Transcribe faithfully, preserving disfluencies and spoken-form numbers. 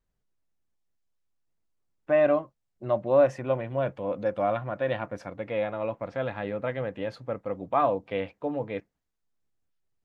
pero no puedo decir lo mismo de, to- de todas las materias, a pesar de que he ganado los parciales. Hay otra que me tiene súper preocupado, que es como que